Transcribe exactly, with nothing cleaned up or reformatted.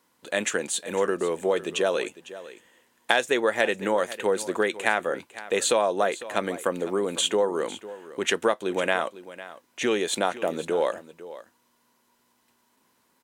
entrance in order to avoid the jelly. As they were headed north towards the great cavern, they saw a light coming from the ruined storeroom, which abruptly went out. Julius knocked on the door.